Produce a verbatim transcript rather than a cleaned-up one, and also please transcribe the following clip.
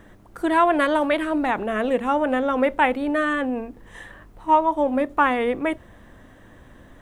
คือถ้าวันนั้นเราไม่ทำแบบนั้นหรือถ้าวันนั้นเราไม่ไปที่นั่นพ่อก็คงไม่ไปไม่